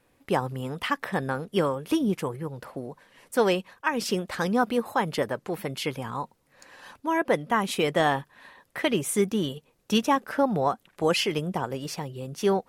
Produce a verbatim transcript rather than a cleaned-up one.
表明它可能有另一种用途，作为二型糖尿病患者的部分治疗。墨尔本大学的克里斯蒂·迪加科摩博士领导了一项研究，